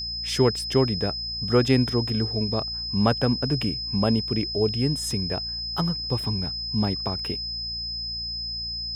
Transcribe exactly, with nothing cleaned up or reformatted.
Short ꯁ꯭ꯇꯣꯔꯤꯗ ꯕ꯭ꯔꯣꯖꯦꯟꯗ꯭ꯔꯣꯒꯤ ꯂꯨꯍꯣꯡꯕ ꯃꯇꯝ ꯑꯗꯨꯒꯤ ꯃꯅꯤꯄꯨꯔꯤ ꯑꯣꯗꯤꯌꯟꯁꯁꯤꯡꯗ ꯑꯉꯛꯄ ꯐꯪꯅ ꯃꯥꯏ ꯄꯥꯛꯈꯤ꯫